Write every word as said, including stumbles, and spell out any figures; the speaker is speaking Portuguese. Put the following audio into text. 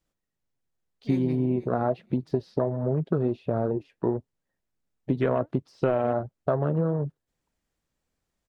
que Uhum. lá as pizzas são muito recheadas. Tipo, pedir uma pizza tamanho